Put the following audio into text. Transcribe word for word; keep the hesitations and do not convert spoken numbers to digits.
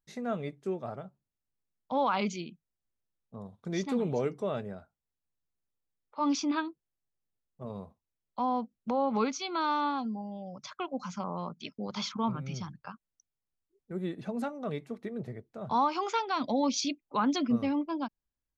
신앙 이쪽 알아? 어, 알지. 어. 근데 신앙 이쪽은 알지. 멀 거 아니야. 포항신항? 어. 어, 뭐, 멀지만, 뭐, 차 끌고 가서 뛰고 다시 돌아오면 되지 음. 않을까? 여기 형산강 이쪽 뛰면 되겠다. 어, 형산강, 어, 집, 완전 근처 어. 형산강.